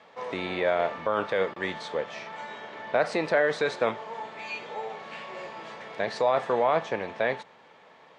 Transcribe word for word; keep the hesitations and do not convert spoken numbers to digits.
the uh, burnt out reed switch. That's the entire system. Thanks a lot for watching, and thanks